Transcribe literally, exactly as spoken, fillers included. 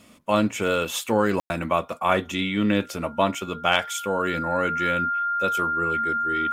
bunch of storyline about the I G units and a bunch of the backstory and origin. That's a really good read.